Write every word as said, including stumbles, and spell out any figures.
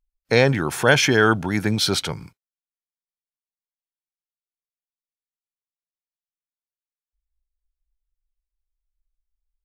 and your fresh air breathing system.